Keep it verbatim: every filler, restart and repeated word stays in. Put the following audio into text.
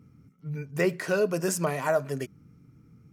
They could, but this might. I don't think they.